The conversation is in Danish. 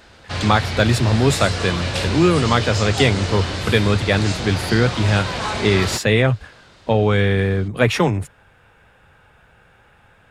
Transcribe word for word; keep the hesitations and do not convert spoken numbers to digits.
magt, der ligesom har modsagt den, den udøvende magt, altså regeringen på, på den måde, de gerne vil, vil føre de her øh, sager. Og øh, reaktionen